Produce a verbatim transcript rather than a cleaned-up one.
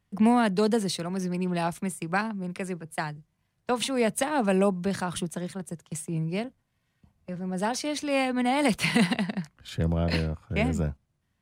כמו הדוד הזה שלא מזמינים לאף מסיבה, מין כזה בצד. טוב שהוא יצא, אבל לא בכך שהוא צריך לצאת כסינגל. ומזל שיש לי מנהלת. שאמרה לי, זה.